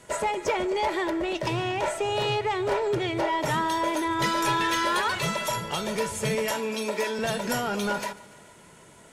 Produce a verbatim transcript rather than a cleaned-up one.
सजन हमें ऐसे रंग लगाना, अंग से अंग लगाना।